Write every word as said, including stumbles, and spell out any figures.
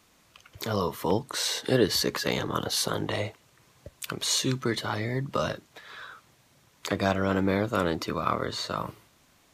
Hello folks, it is six A M on a Sunday. I'm super tired, but I gotta run a marathon in two hours, so